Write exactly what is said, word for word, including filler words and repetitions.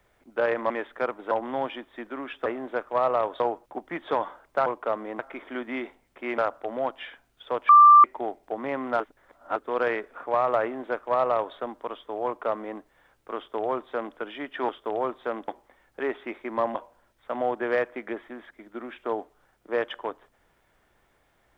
da imam je skrb za množici društva in zahvala vso kupico talkam in takih ljudi, ki na pomoč so človeku pomembna. A torej hvala in zahvala vsem prostovoljkam in prostovoljcem Tržiču, prostovoljcem. Res jih imamo samo v devetih gasilskih društev več kot